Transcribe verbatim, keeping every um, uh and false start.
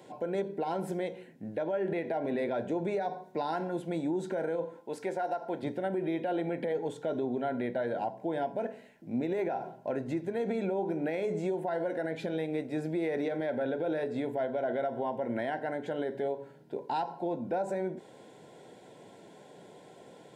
अपने प्लान्स में double data मिलेगा। जो भी आप प्लान उसमें यूज कर रहे हो उसके साथ आपको जितना भी डेटा लिमिट है उसका दोगुना डेटा आपको यहाँ पर मिलेगा। और जितने भी लोग नए जियो फाइबर कनेक्शन लेंगे, जिस भी एरिया में अवेलेबल है जियो फाइबर, अगर आप वहां पर नया कनेक्शन लेते हो तो आपको दस एम